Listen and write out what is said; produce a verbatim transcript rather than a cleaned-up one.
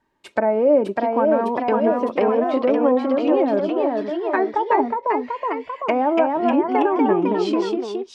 pra ele pra que quando ele, eu, eu receber eu te devolvo o dinheiro. Aí tá bom, tá bom, tá bom. Ela, ela literalmente